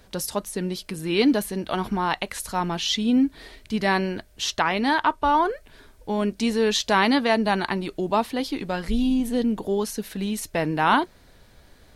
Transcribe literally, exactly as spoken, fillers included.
das trotzdem nicht gesehen. Das sind auch nochmal extra Maschinen, die dann Steine abbauen. Und diese Steine werden dann an die Oberfläche über riesengroße Fließbänder